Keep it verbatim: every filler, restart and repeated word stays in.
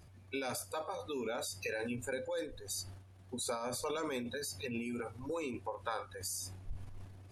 Las tapas duras eran infrecuentes, usadas solamente en libros muy importantes.